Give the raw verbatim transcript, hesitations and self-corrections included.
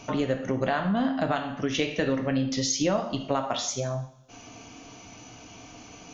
de programa avant un projecte d'urbanització i pla parcial.